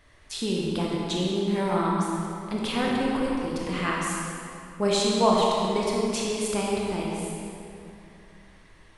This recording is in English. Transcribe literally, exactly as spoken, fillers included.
Tew gathered Jean in her arms and carried her quickly to the house, where she washed the little tear-stained face.